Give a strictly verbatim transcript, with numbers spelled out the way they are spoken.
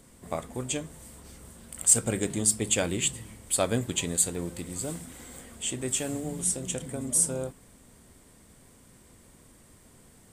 parcurgem, să pregătim specialiști, să avem cu cine să le utilizăm și de ce nu să încercăm să